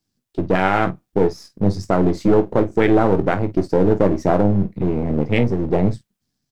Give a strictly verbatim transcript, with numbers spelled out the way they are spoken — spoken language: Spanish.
que ya pues nos estableció cuál fue el abordaje que ustedes realizaron eh, en emergencias, ya en,